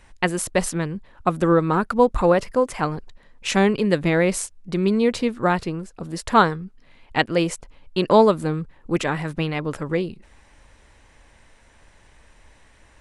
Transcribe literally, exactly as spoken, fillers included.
as a specimen of the remarkable poetical talent shown in the various diminutive writings of this time, at least in all of them which I have been able to read.